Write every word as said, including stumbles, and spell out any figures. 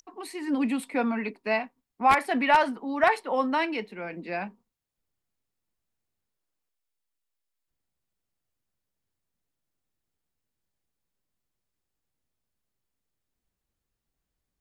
Yok mu sizin ucuz kömürlükte? Varsa biraz uğraş da ondan getir önce.